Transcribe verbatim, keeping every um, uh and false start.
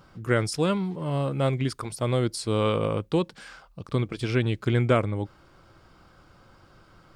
Grand Slam на английском становится тот, кто на протяжении календарного